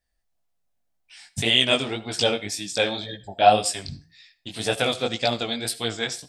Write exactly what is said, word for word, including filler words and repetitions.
Sí, no te preocupes, claro que sí, estaremos bien enfocados en y pues ya estaremos platicando también después de esto.